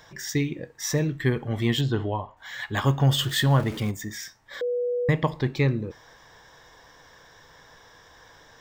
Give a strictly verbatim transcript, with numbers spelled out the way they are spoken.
c'est celle qu'on vient juste de voir, la reconstruction avec indice. N'importe quel